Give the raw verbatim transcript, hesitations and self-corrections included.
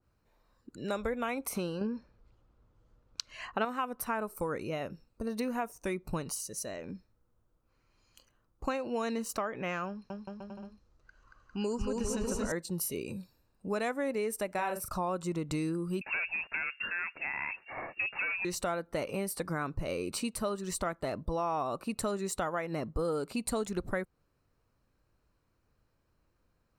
Number nineteen. I don't have a title for it yet, but I do have three points to say. Point one is start now. Move with a sense of urgency. Whatever it is that God has called you to do, He you started that Instagram page. He told you to start that blog. He told you to start writing that book. He told you to pray.